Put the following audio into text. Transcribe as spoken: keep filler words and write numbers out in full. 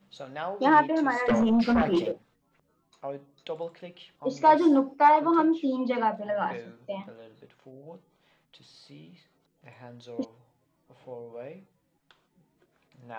So now यहाँ पे हमारा जीन कंप्लीट है। I would double click on इसका जो नुक्ता है वो हम तीन जगह पे लगा सकते हैं। A little bit forward to see the hands are far away. Now